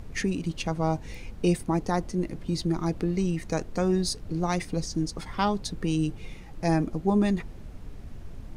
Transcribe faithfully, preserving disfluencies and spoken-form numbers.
treated each other, if my dad didn't abuse me, I believe that those life lessons of how to be um, a woman,